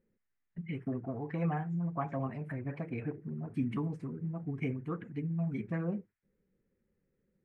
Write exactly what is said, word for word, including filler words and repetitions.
Thì cũng cũng ok mà, nhưng mà quan trọng là em phải vạch ra kế hoạch nó chỉnh chu một chút, nó cụ thể một chút để nó dễ chơi.